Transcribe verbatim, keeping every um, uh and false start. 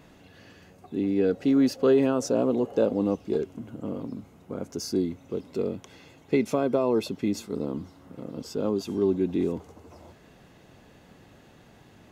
The uh, Pee Wee's Playhouse, I haven't looked that one up yet. Um, we'll have to see. But uh, paid five dollars a piece for them. Uh, so that was a really good deal.